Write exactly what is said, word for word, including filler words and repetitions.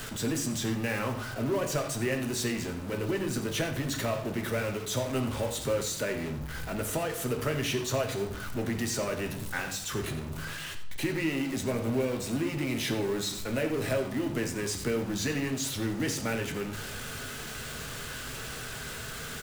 to listen to now and right up to the end of the season, when the winners of the Champions Cup will be crowned at Tottenham Hotspur Stadium and the fight for the Premiership title will be decided at Twickenham. Q B E is one of the world's leading insurers, and they will help your business build resilience through risk management.